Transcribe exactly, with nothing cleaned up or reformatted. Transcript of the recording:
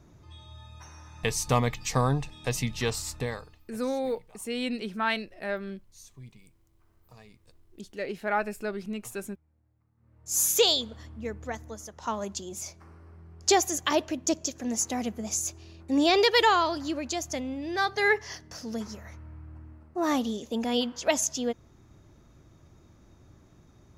His stomach churned as he just stared. So sehen, ich meine, ähm... Ich, ich verrate jetzt, glaube ich, nichts, das... Save your breathless apologies. Just as I'd predicted from the start of this. In the end of it all, you were just another player. Why do you think I addressed you as...